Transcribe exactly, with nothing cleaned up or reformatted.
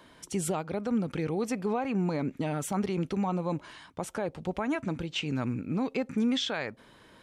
За городом, на природе. Говорим мы с Андреем Тумановым по скайпу по понятным причинам, но это не мешает